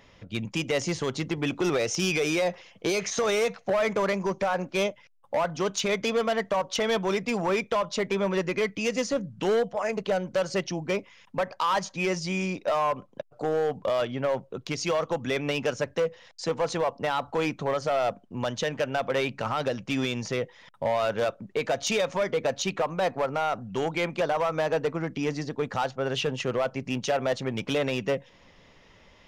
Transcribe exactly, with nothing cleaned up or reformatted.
गिनती जैसी सोची थी बिल्कुल वैसी ही गई है। एक सौ एक पॉइंट ओरेंगुटान के, और जो छह टीमें मैंने टॉप छह में बोली थी वही टॉप छह टीमें मुझे दिख रही है। टीएसजी सिर्फ दो पॉइंट के अंतर से चूक गई, बट आज टीएसजी को यू नो किसी और को ब्लेम नहीं कर सकते, सिर्फ और सिर्फ अपने आप को ही थोड़ा सा मेंशन करना पड़ेगी कहाँ गलती हुई इनसे। और एक अच्छी एफर्ट, एक अच्छी कमबैक, वरना दो गेम के अलावा मैं अगर देखूं तो टीएसजी से कोई खास प्रदर्शन शुरुआती तीन चार मैच में निकले नहीं थे।